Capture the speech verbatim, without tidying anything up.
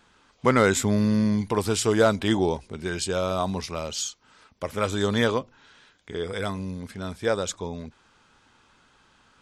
Bueno, es un proceso ya antiguo, pues ya, vamos, las parcelas de Dioniego, que eran financiadas con